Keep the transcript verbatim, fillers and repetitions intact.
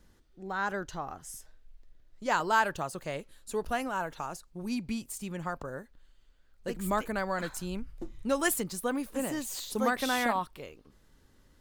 ladder toss. Yeah, ladder toss. Okay. So we're playing ladder toss. We beat Stephen Harper. Like, like Mark st- and I were on a team. No, listen, just let me finish. This is so like Mark and I shocking. Are